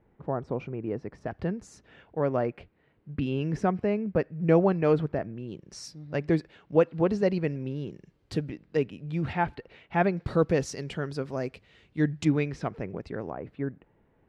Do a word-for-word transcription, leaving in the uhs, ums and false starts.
for on social media is acceptance or like being something, but no one knows what that means. Mm-hmm. Like there's what what does that even mean to be like you have to having purpose in terms of like you're doing something with your life. You're